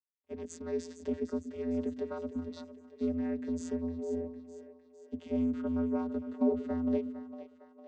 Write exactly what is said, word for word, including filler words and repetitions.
In its most difficult period of development, the American Civil War, he came from a rather poor family.